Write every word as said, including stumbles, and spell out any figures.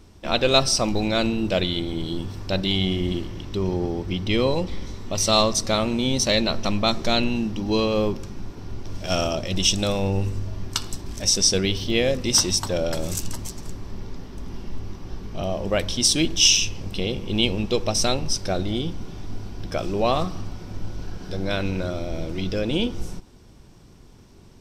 Adalah sambungan dari tadi itu video. Pasal sekarang ni saya nak tambahkan dua uh, additional accessory here. This is the uh, override key switch. Okay, ini untuk pasang sekali dekat luar dengan uh, reader ni.